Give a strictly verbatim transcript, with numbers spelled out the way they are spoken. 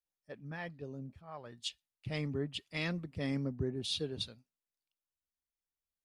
at Magdalen College, Cambridge and became a British citizen.